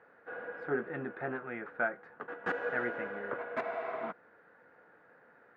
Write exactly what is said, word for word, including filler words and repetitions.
sort of independently affect everything here.